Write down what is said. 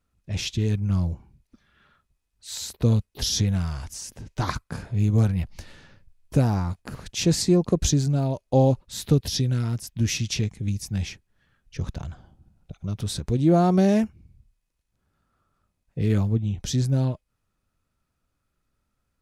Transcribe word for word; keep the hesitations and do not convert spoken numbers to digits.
Ještě jednou. sto třináct. Tak, výborně. Tak, Česílko přiznal o sto třináct dušiček víc než Čochtan. Tak na to se podíváme. Jo, vodní přiznal